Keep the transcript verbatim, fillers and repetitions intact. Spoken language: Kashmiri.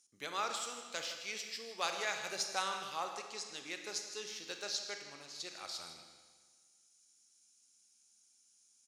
بیمار سن تشخیص چھُ واریاہ حدس تام حالتہٕ کِس نوعیتس تہٕ شدتس پٮ۪ٹھ منحصر آسان